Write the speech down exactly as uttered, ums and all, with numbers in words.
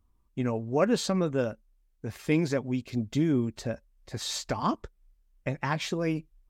you know, what are some of the, the things that we can do to, to stop and actually